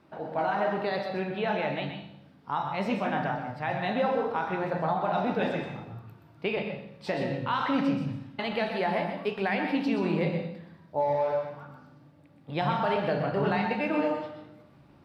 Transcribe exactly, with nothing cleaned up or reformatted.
वो पढ़ा है तो क्या एक्सप्लेन किया गया? नहीं, आप ऐसे ही पढ़ना चाहते हैं। शायद मैं भी आपको आखिरी में से पढ़ाऊं, पर अभी तो ऐसे ही सुना। ठीक है, चलिए आखिरी चीज मैंने क्या किया है, एक लाइन खींची हुई है और यहाँ पर एक दर्पण, देखो लाइन दिख रही है,